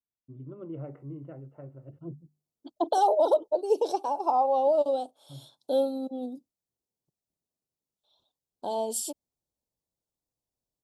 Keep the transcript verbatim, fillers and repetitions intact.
你那么厉害，肯定一下就猜出来了。我不厉害，好，我问问，嗯，呃，是